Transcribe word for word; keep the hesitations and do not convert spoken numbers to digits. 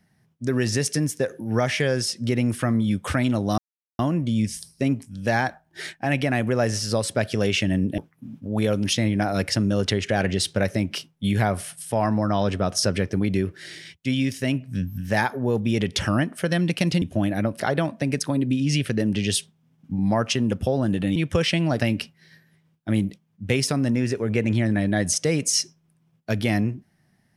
the resistance that Russia's getting from Ukraine alone, do you think that, and again, I realize this is all speculation and we understand you're not like some military strategist, but I think you have far more knowledge about the subject than we do. Do you think that will be a deterrent for them to continue? Point. I don't, I don't think it's going to be easy for them to just march into Poland at any you pushing. Like, I think, I mean, based on the news that we're getting here in the United States, again,